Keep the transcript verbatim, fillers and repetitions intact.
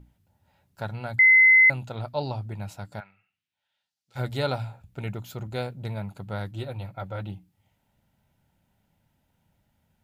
karena yang telah Allah binasakan. Bahagialah penduduk surga dengan kebahagiaan yang abadi.